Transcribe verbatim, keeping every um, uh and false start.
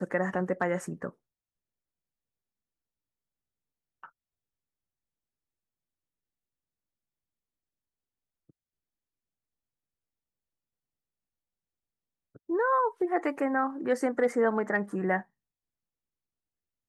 porque era bastante payasito. No, fíjate que no, yo siempre he sido muy tranquila.